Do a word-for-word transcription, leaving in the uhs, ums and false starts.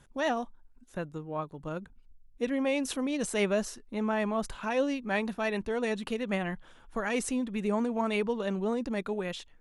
Well, said the Wogglebug, it remains for me to say this in my most highly magnified and thoroughly educated manner, for I seem to be the only one able and willing to make a wish.